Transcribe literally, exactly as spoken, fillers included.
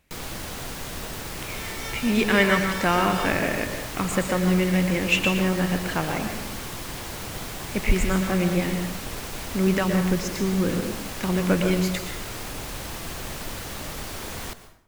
Puis, un an plus tard, euh, en septembre deux mille vingt et un, je suis tombée en arrêt de travail. Épuisement familial. Louis dormait pas du tout, euh, dormait pas bien du tout.